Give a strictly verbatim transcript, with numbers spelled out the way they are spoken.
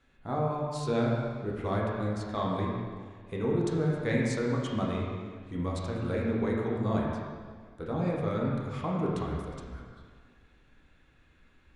"Ah, sir," replied Ernest calmly, "in order to have gained so much money, you must have lain awake all night, but I have earned a hundred times that amount."